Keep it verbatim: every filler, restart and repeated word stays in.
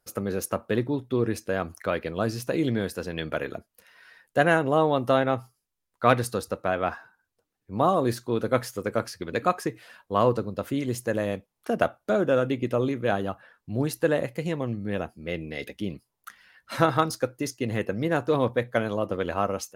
Harrastamisesta, pelikulttuurista ja kaikenlaisista ilmiöistä sen ympärillä. Tänään lauantaina kahdestoista päivä maaliskuuta kaksituhattakaksikymmentäkaksi lautakunta fiilistelee tätä Pöydällä Digital Liveä ja muistelee ehkä hieman vielä menneitäkin. Hanskat tiskin heitän minä, Tuomo Pekkanen, lautapeliharrastaja